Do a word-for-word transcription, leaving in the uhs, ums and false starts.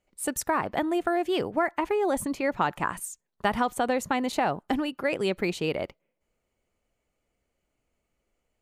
Subscribe and leave a review wherever you listen to your podcasts. That helps others find the show, and we greatly appreciate it.